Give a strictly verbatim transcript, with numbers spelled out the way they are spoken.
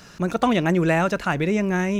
มันก็ต้องอย่างนั้นอยู่แล้วจะถ่ายไปได้ยังไง